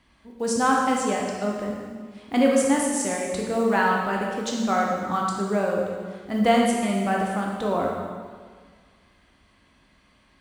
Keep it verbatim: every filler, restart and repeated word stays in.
was not as yet open, and it was necessary to go round by the kitchen garden onto the road, and thence in by the front door.